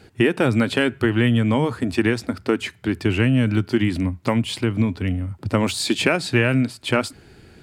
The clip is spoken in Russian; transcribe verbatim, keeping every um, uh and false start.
И это означает появление новых интересных точек притяжения для туризма, в том числе внутреннего. Потому что сейчас реальность часто